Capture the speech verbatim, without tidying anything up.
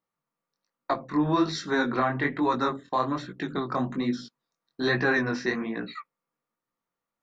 Approvals were granted to other pharmaceutical companies later in the same year.